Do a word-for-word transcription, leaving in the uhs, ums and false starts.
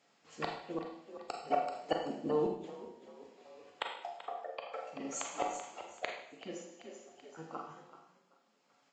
No. Yes. Because, because I've got